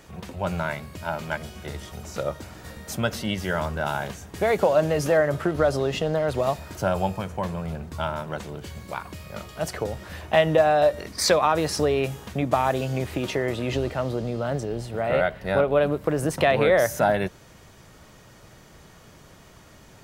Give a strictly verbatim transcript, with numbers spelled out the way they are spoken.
one nine uh, magnification, so it's much easier on the eyes. Very cool. And is there an improved resolution in there as well? It's a one point four million uh, resolution. Wow, yeah. That's cool. And uh, so obviously, new body, new features, usually comes with new lenses, right? Correct, yeah. What, what, what is this guy We're here? Excited.